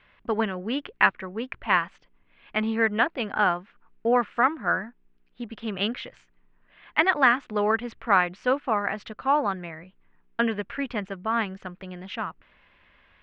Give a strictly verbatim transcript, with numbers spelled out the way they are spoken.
But when a week after week passed, and he heard nothing of or from her, he became anxious, and at last lowered his pride so far as to call on Mary, under the pretence of buying something in the shop.